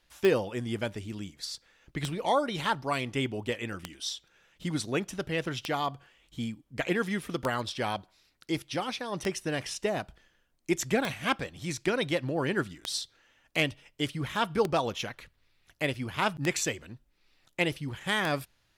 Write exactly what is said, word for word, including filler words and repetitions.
fill in the event that he leaves. Because we already had Brian Daboll get interviews. He was linked to the Panthers job. He got interviewed for the Browns job. If Josh Allen takes the next step, it's going to happen. He's going to get more interviews. And if you have Bill Belichick, and if you have Nick Saban, and if you have